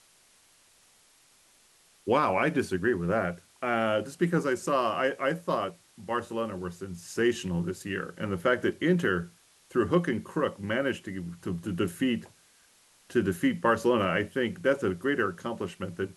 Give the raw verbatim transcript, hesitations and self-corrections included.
Wow, I disagree with that. Uh, just because I saw, I, I thought Barcelona were sensational this year, and the fact that Inter, through hook and crook, managed to to, to defeat to defeat Barcelona, I think that's a greater accomplishment than